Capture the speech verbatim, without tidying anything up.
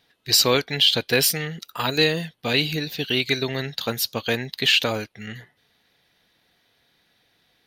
Wir sollten stattdessen alle Beihilferegelungen transparent gestalten.